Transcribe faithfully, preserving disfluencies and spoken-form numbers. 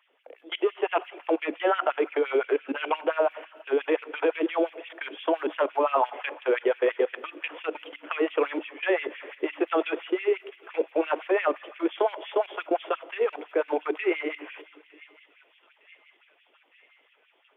L'idée de cette article tombait bien avec euh, l'agenda de, de, de réunion, puisque sans le savoir, en fait, il y avait, il y avait d'autres personnes qui travaillaient sur le même sujet, et, et c'est un dossier qu'on, qu'on a fait un petit peu sans, sans se concerter, en tout cas de mon côté, et